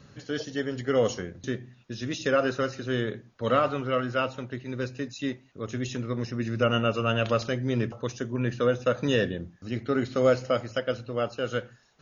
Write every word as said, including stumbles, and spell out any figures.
czterdzieści dziewięć groszy. Czy rzeczywiście rady sołeckie sobie poradzą z realizacją tych inwestycji? Oczywiście to musi być wydane na zadania własne gminy. W poszczególnych sołectwach nie wiem. W niektórych sołectwach jest taka sytuacja, że